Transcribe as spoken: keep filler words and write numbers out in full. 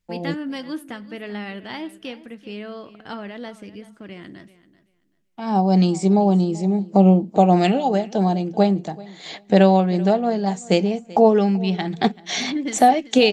A mí también me gustan, pero la verdad es que prefiero ahora las series coreanas. Ah, buenísimo, buenísimo. Por, por lo menos lo voy a tomar en cuenta. Pero volviendo a lo de las series colombianas, ¿sabes Sí. qué?